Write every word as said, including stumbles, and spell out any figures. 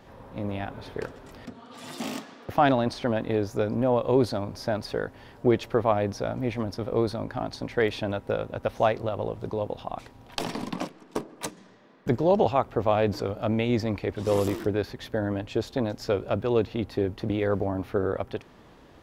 in the atmosphere. The final instrument is the NOAA ozone sensor, which provides uh, measurements of ozone concentration at the, at the flight level of the Global Hawk. The Global Hawk provides an amazing capability for this experiment, just in its uh, ability to, to be airborne for up to